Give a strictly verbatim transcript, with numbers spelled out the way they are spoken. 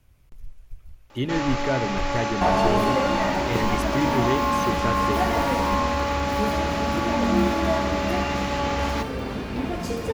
Tiene dedicada una calle Maggiore en el distrito de Ciudad del Este.